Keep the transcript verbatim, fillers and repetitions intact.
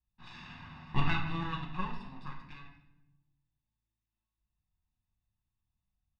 We'll have more on the post.